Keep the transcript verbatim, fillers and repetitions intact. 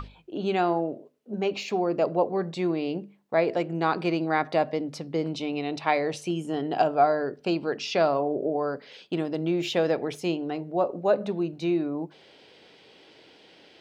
you know, make sure that what we're doing, right, like not getting wrapped up into binging an entire season of our favorite show or, you know, the new show that we're seeing. Like, what what do we do